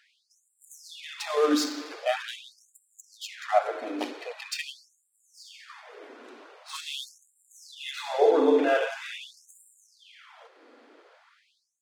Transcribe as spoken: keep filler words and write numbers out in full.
Retailers and traffic can, can continue. So what we're looking at